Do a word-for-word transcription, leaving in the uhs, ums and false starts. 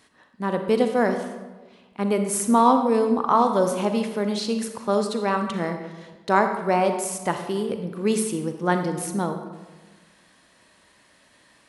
Not a bit of earth. And in the small room, all those heavy furnishings closed around her, dark red, stuffy, and greasy with London smoke.